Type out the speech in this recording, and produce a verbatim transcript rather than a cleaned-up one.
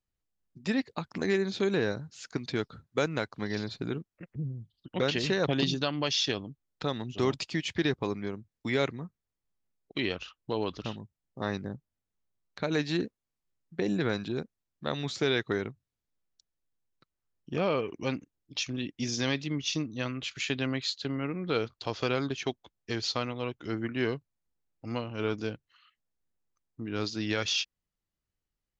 Direkt aklına geleni söyle ya. Sıkıntı yok. Ben de aklıma geleni söylerim. Hmm. Ben şey Okey. yaptım. Kaleciden başlayalım o Tamam. zaman. dört iki üç bir yapalım diyorum. Uyar mı? Uyar. Babadır. Tamam. Aynen. Kaleci belli bence. Ben Muslera'ya koyarım. Ya ben şimdi izlemediğim için yanlış bir şey demek istemiyorum da Taferel de çok efsane olarak övülüyor. Ama herhalde biraz da yaş